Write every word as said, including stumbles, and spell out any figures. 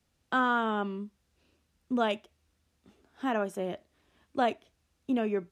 um, like, how do I say it? Like, you know, your